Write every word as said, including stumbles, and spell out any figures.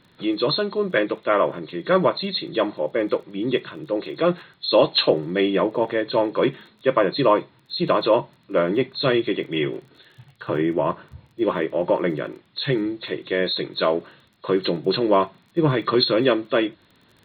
延咗新冠病毒大流行期間或之前任何病毒免疫行動期間所從未有過嘅壯舉，一百日之內施打咗兩億劑嘅疫苗。佢話呢個係我國令人稱奇嘅成就。佢仲補充話呢個係佢上任第